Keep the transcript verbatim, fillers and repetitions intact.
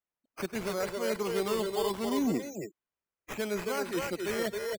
Що ти живеш своєю дружиною в порозумінні. Ще не значить, що ти